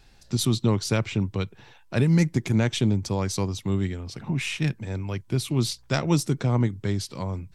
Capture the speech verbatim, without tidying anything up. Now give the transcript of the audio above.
this was no exception, but I didn't make the connection until I saw this movie and I was like, oh shit, man, like this was that was the comic based on